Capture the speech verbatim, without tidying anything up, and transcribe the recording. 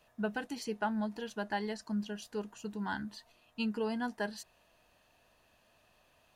Va participar en moltes batalles contra els turcs otomans, incloent el tercer